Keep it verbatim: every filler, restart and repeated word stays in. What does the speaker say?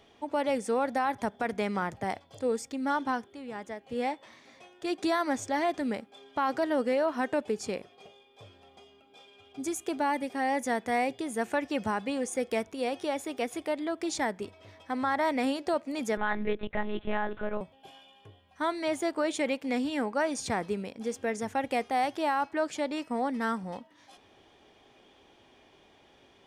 मुँह पर एक ज़ोरदार थप्पड़ दे मारता है तो उसकी माँ भागती हुई आ जाती है कि क्या मसला है तुम्हें, पागल हो गए हो, हटो पीछे। जिसके बाद दिखाया जाता है कि ज़फ़र की भाभी उससे कहती है कि ऐसे कैसे कर लो कि शादी, हमारा नहीं तो अपनी जवान बेटी का ही ख्याल करो, हम में से कोई शरीक नहीं होगा इस शादी में। जिस पर ज़फ़र कहता है कि आप लोग शरीक हो ना हो,